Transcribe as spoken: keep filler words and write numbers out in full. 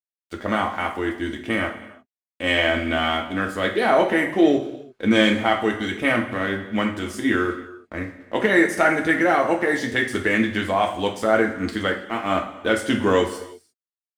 to come out halfway through the camp. And uh, the nurse was like, yeah, okay, cool. And then halfway through the camp, I went to see her. I, okay, it's time to take it out. Okay, she takes the bandages off, looks at it, and she's like, uh-uh, that's too gross.